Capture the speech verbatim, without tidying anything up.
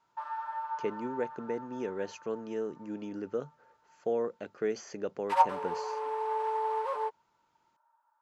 Can YOU recommend Me A Restaurant near Unilever four Acres Singapore Campus?